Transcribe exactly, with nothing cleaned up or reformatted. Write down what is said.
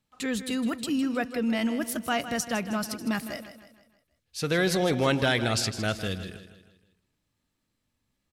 doctors do? What do you recommend? What's the best diagnostic method? So there is only one diagnostic method